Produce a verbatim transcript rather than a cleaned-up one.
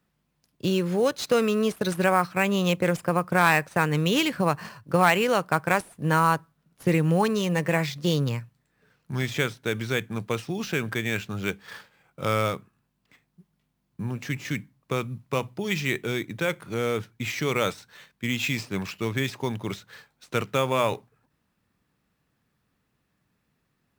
И вот что министр здравоохранения Пермского края Оксана Мелихова говорила как раз на церемонии награждения. Мы сейчас это обязательно послушаем, конечно же, э, ну чуть-чуть попозже. Итак, э, еще раз перечислим, что весь конкурс стартовал